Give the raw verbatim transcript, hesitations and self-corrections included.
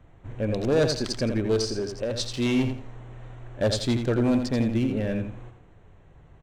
In the list, it's going to be listed as S G, S G thirty-one ten D N,